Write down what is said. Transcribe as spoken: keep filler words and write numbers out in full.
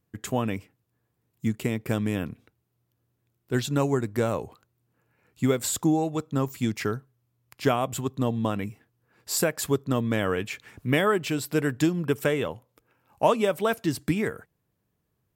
you're twenty, you can't come in. There's nowhere to go. You have school with no future, jobs with no money, sex with no marriage, marriages that are doomed to fail. All you have left is beer.